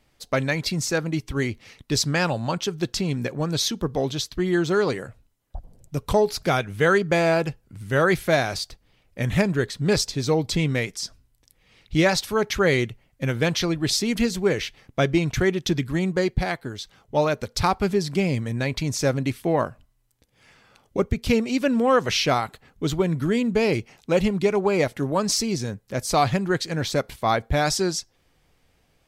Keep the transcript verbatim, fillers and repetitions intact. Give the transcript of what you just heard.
By nineteen seventy-three, dismantle much of the team that won the Super Bowl just three years earlier. The Colts got very bad, very fast, and Hendricks missed his old teammates. He asked for a trade and eventually received his wish by being traded to the Green Bay Packers while at the top of his game in nineteen seventy-four. What became even more of a shock was when Green Bay let him get away after one season that saw Hendricks intercept five passes,